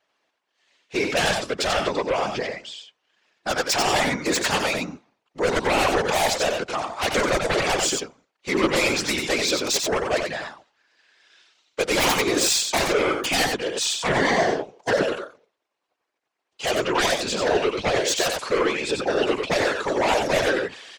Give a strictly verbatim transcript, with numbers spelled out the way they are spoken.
He passed the baton to LeBron James. Now the time is coming where LeBron will pass that baton. I don't know quite how soon. He remains the face of the sport right now. But the obvious other candidates are all older. Kevin Durant is an older player. Steph Curry is an older player. Kawhi Leonard